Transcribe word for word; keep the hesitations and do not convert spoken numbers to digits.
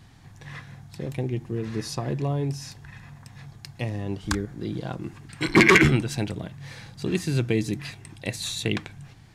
So I can get rid of the sidelines, and here the um, the center line. So this is a basic S shape